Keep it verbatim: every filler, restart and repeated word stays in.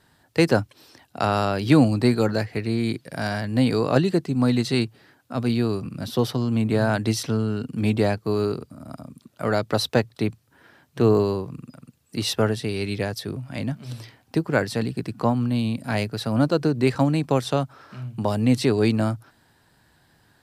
त्यही त अ, यो हुँदै गर्दाखेरि अ, नै हो अलिकति मैले चाहिँ अब यो सोसल मिडिया डिजिटल मिडियाको अ, एउटा पर्सपेक्टिभ त्यो यसबाट चाहिँ हेरिरहेको छु होइन त्यो कुराहरू चाहिँ अलिकति कम नै आएको छ हुन त त्यो देखाउनै पर्छ भन्ने चाहिँ होइन